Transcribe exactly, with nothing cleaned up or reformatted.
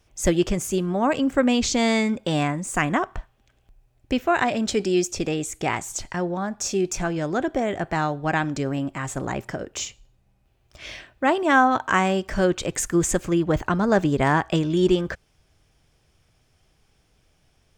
so you can see more information and sign up. Before I introduce today's guest, I want to tell you a little bit about what I'm doing as a life coach. Right now, I coach exclusively with Ama La Vida, a leading